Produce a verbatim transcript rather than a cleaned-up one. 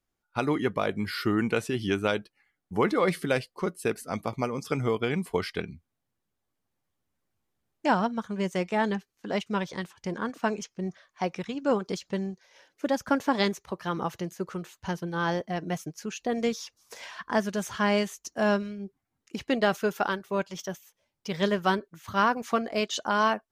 Hallo ihr beiden, schön, dass ihr hier seid. Wollt ihr euch vielleicht kurz selbst einfach mal unseren Hörerinnen vorstellen? Ja, machen wir sehr gerne. Vielleicht mache ich einfach den Anfang. Ich bin Heike Riebe und ich bin für das Konferenzprogramm auf den Zukunftspersonalmessen zuständig. Also das heißt, ähm, ich bin dafür verantwortlich, dass die relevanten Fragen von H R